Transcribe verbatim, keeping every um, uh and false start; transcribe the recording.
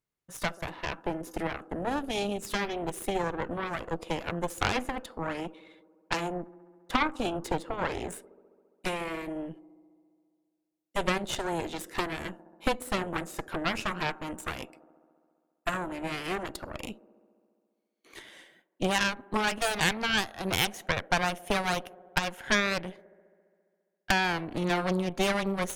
stuff that happens throughout the movie, he's starting to see a little bit more like, okay, I'm the size of a toy, I'm talking to toys, and eventually it just kind of hits him once the commercial happens, like, oh, maybe I am a toy. Yeah, well, again, I'm not an expert, but I feel like I've heard, um, you know, when you're dealing with